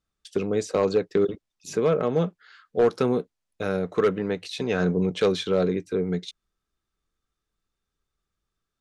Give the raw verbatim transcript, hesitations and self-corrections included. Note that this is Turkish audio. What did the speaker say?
çalıştırmayı sağlayacak teorik bilgisi var ama ortamı e, kurabilmek için, yani bunu çalışır hale getirebilmek için